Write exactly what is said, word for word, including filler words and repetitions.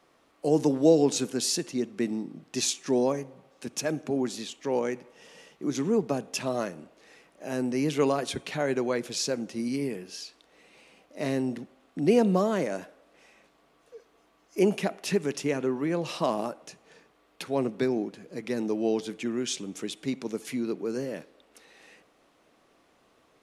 All the walls of the city had been destroyed. The temple was destroyed. It was a real bad time. And the Israelites were carried away for seventy years. And Nehemiah, in captivity, had a real heart to want to build again the walls of Jerusalem for his people, the few that were there.